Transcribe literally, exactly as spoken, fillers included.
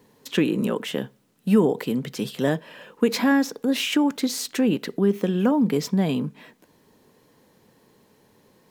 street in Yorkshire, York in particular, which has the shortest street with the longest name.